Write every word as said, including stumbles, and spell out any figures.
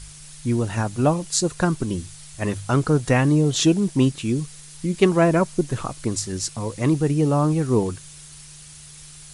You will have lots of company, and if Uncle Daniel shouldn't meet you, you can ride up with the Hopkinses or anybody along your road.